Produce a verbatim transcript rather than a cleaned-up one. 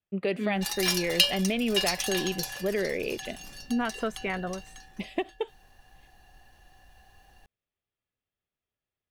good mm. friends for years, and Minnie was actually Eva's literary agent. Not so scandalous.